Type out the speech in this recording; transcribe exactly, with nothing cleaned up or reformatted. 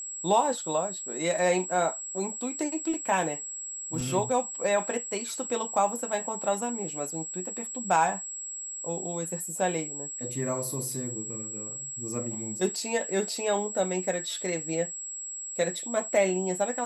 Lógico, lógico. E é- é- a- o intuito é implicar, né? O jogo Hum, é o, é o pretexto pelo qual você vai encontrar os amigos, mas o intuito é perturbar o, o exercício alheio, né? é tirar o sossego do- do- dos amiguinhos. Eu tinha, eu tinha um também que era de escrever, que era tipo uma telinha, sabe aquela